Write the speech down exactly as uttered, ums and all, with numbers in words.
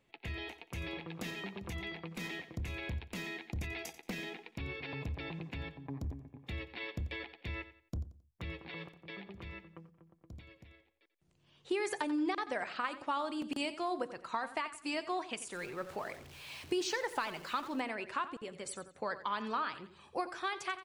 Here's another high-quality vehicle with a Carfax Vehicle History Report. Be sure to find a complimentary copy of this report online or contact